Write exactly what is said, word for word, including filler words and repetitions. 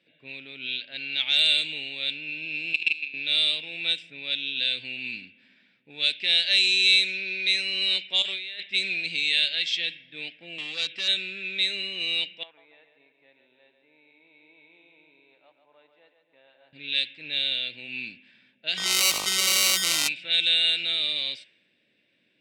تأكل الأنعام والنار مثوى لهم وكأي من قرية هي أشد قوة من قريتك التي أخرجتك أهلكناهم أهلكناهم فلا ناصر